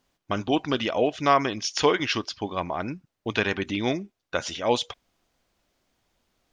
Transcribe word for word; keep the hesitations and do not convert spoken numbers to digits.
Man bot mir die Aufnahme ins Zeugenschutzprogramm an, unter der Bedingung, dass ich auspasse.